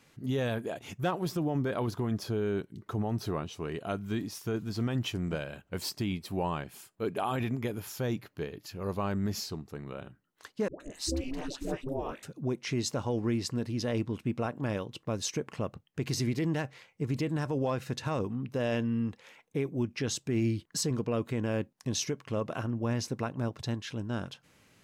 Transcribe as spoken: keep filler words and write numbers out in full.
Yeah, that was the one bit I was going to come on to, actually. Uh, the, there's a mention there of Steed's wife, but I didn't get the fake bit, or have I missed something there? Yeah, Steed has a fake wife, which is the whole reason that he's able to be blackmailed by the strip club. Because if he didn't have, if he didn't have a wife at home, then it would just be single bloke in a in a strip club. And where's the blackmail potential in that?